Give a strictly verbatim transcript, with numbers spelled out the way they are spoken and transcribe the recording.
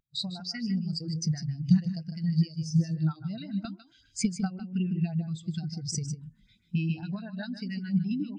solar cell e uma elettricidade tá recata energia precisa de lá ela então se está o prioridade hospital ser e agora dan se na linha